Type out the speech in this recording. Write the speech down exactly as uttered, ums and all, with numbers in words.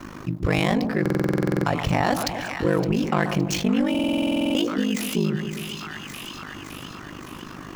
Brand Group Podcast, where we are continuing A E C